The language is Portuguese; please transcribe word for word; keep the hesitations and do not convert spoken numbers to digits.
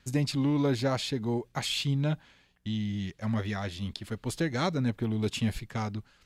O presidente Lula já chegou à China e é uma viagem que foi postergada, né? Porque o Lula tinha ficado